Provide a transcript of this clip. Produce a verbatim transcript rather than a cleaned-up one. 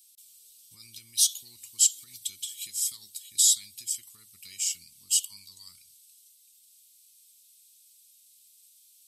When the misquote was printed, he felt his scientific reputation was on the line.